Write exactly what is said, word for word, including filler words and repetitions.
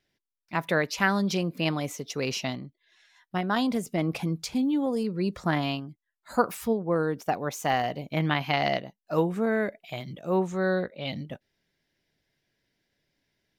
After a challenging family situation, my mind has been continually replaying hurtful words that were said in my head over and over and